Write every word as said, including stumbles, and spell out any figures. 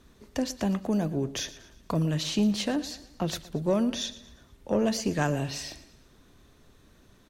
tan coneguts com les xinxes, els pugons o les cigales.